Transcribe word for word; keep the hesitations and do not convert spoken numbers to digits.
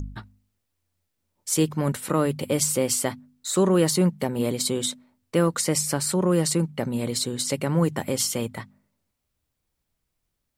Sigmund Freud esseessä Suru ja synkkämielisyys, teoksessa Suru ja synkkämielisyys sekä muita esseitä.